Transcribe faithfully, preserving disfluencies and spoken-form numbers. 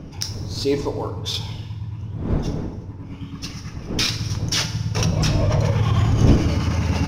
See if it works.